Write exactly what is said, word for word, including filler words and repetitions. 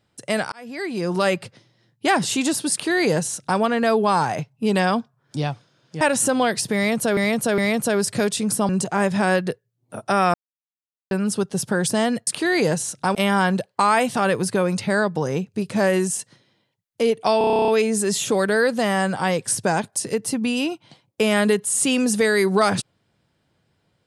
And I hear you. Like, yeah, she just was curious. I want to know why, you know? Yeah. yeah. I had a similar experience. I experienced, I experienced, I was coaching someone. I've had, uh, with this person. It's curious. And I thought it was going terribly because it always is shorter than I expect it to be. And it seems very rushed.